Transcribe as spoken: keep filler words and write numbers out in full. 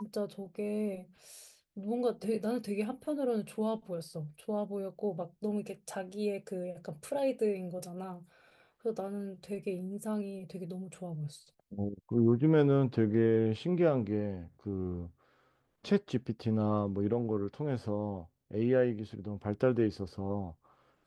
진짜 저게 뭔가 되게, 나는 되게 한편으로는 좋아 보였어. 좋아 보였고, 막 너무 이렇게 자기의 그 약간 프라이드인 거잖아. 그래서 나는 되게 인상이 되게 너무 좋아 보였어. 어, 그 요즘에는 되게 신기한 게 그 챗 지피티나 뭐 이런 거를 통해서 에이아이 기술이 너무 발달돼 있어서